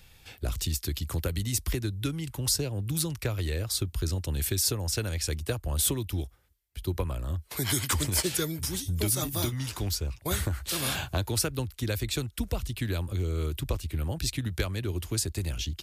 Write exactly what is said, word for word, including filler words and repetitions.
L'artiste, qui comptabilise près de deux mille concerts en douze ans de carrière, se présente en effet seul en scène avec sa guitare pour un solo tour. Plutôt pas mal, hein. deux mille concerts. Ouais, ça va. Un concept donc qu'il affectionne tout particulièrement, euh, tout particulièrement puisqu'il lui permet de retrouver cette énergie